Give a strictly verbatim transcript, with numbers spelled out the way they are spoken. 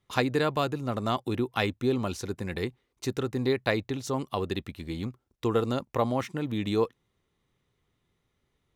ഹൈദരാബാദിൽ നടന്ന ഒരു ഐപിഎൽ മത്സരത്തിനിടെ ചിത്രത്തിന്റെ ടൈറ്റിൽ സോങ് അവതരിപ്പിക്കുകയും തുടർന്ന് പ്രൊമോഷണൽ വീഡിയോ